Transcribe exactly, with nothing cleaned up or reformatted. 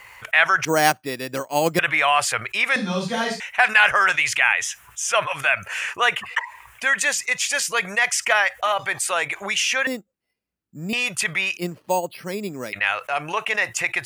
ever drafted, and they're all going to be awesome. Even those guys have not heard of these guys. Some of them. Like, they're just, it's just like next guy up. It's like, we shouldn't need to be in fall training right now. I'm looking at tickets